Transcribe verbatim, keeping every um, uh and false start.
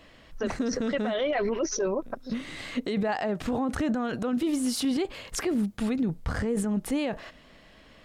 se préparer à vous recevoir. Et bah, pour entrer dans, dans le vif du sujet, est-ce que vous pouvez nous présenter